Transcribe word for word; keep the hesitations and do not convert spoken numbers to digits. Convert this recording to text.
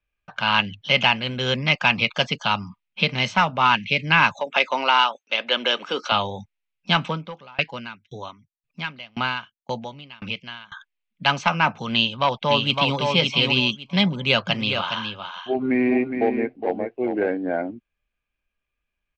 การและด้านอื่นๆในการเฮ็ดกสิกรรมเฮ็ดให้ชาวบ้านเฮ็ดนาของไผของลาวแบบเดิมๆคือเก่ายามฝนตกหลายก็น้ำท่วมยามแล้งมาก็บ่มีน้ำเฮ็ดนาดังชาวนาผู้นี้เว้าต่อวิทยุเอเชียเสรีในมื้อเดียวกันนี้ว่าบ่มีบ่มีบ่มีคือแรงหยัง